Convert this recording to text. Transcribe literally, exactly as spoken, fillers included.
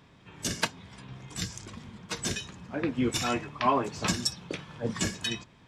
I think you have found your calling, son. I, I,